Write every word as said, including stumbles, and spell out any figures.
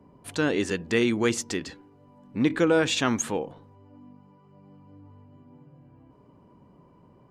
After is a day wasted. Nicolas Chamfort.